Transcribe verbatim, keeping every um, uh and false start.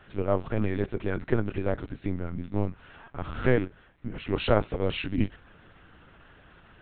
ורב חן נאלצת לעדכן את מחירי הכרטיסים והמזנון החל מה-שלושה עשר לשביעי